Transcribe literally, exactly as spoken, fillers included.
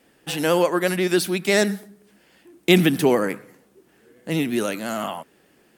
You know what we're going to do this weekend? Inventory. I need to be like, oh,